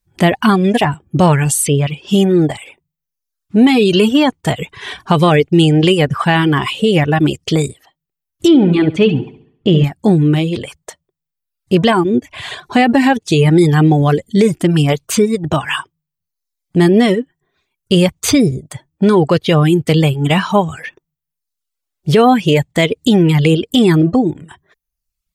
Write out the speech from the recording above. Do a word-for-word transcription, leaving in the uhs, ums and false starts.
där andra bara ser hinder. Möjligheter har varit min ledstjärna hela mitt liv. Ingenting är omöjligt. Ibland har jag behövt ge mina mål lite mer tid bara. Men nu är tid något jag inte längre har. Jag heter Inga-Lill Enbom